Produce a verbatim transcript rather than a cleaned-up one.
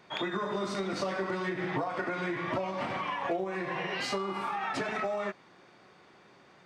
We grew up listening to psychobilly, rockabilly, punk, oi, surf, Teddy Boy.